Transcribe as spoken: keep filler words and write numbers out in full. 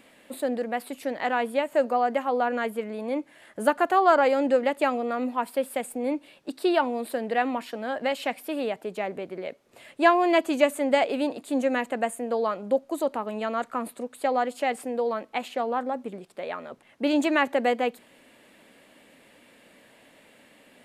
söndürməsi üçün əraziyə Fövqəladə Hallar Nazirliyinin Zaqatala rayon Dövlət Yanğından Mühafizə hissəsinin iki yanğın söndürən maşını və şəxsi heyəti cəlb edilib. Yanğın nəticəsində evin ikinci mərtəbəsində olan doqquz otağın yanar konstruksiyaları içərisində olan əşyalarla birlikdə yanıb. Birinci mərtəbədəki